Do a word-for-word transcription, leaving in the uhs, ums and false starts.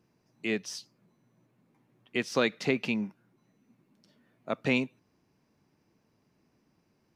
it's it's like taking a paint